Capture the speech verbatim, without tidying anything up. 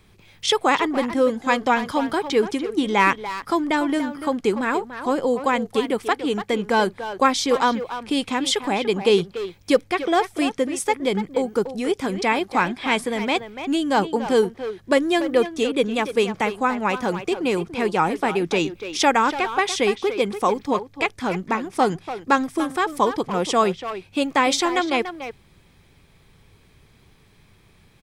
Sức khỏe anh bình thường, hoàn toàn không có triệu chứng gì lạ, không đau lưng, không tiểu máu. Khối u của anh chỉ được phát hiện tình cờ qua siêu âm khi khám sức khỏe định kỳ. Chụp các lớp vi tính xác định u cực dưới thận trái khoảng hai xăng ti mét, nghi ngờ ung thư. Bệnh nhân được chỉ định nhập viện tại khoa ngoại thận tiết niệu theo dõi và điều trị. Sau đó các bác sĩ quyết định phẫu thuật cắt thận bán phần bằng phương pháp phẫu thuật nội soi. Hiện tại sau năm ngày